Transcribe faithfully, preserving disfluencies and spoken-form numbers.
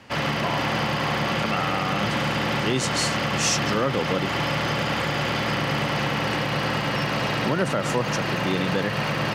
Come on. Jesus. You struggle, buddy. I wonder if our fork truck would be any better.